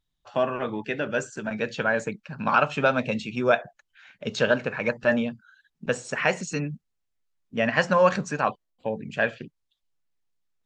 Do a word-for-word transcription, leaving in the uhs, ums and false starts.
اتفرج وكده، بس ما جاتش معايا سكه، ما اعرفش بقى، ما كانش فيه وقت، اتشغلت في حاجات تانية. بس حاسس ان، يعني حاسس ان هو واخد صيت على الفاضي، مش عارف ليه.